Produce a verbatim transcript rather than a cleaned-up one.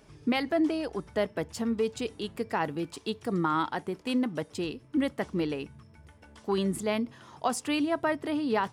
Melbourne ਦੇ ਉੱਤਰ ਪੱਛਮ ਵਿੱਚ ਇੱਕ ਘਰ ਵਿੱਚ ਇੱਕ ਮਾਂ ਅਤੇ ਤਿੰਨ ਬੱਚੇ ਮ੍ਰਿਤਕ ਮਿਲੇ। ਕੁਈਨਜ਼ਲੈਂਡ, ਆਸਟ੍ਰੇਲੀਆ ਪਰਤ ਰਹੇ